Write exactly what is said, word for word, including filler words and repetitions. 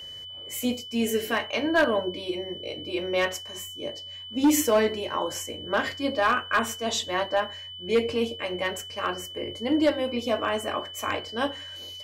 sieht diese Veränderung, die, in, die im März passiert, wie soll die aussehen? Mach dir da Ass der Schwerter wirklich ein ganz klares Bild. Nimm dir möglicherweise auch Zeit, ne?